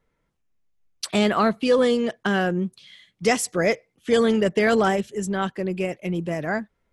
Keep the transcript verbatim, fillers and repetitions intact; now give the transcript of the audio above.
and are feeling um, desperate, feeling that their life is not going to get any better.